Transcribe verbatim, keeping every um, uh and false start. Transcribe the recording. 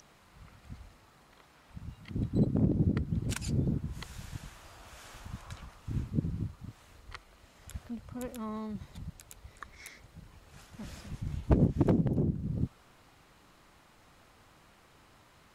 And put it on. Let's see.